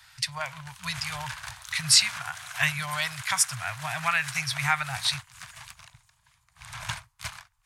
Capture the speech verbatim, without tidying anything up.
to work with your consumer, uh, your end customer. One of the things we haven't actually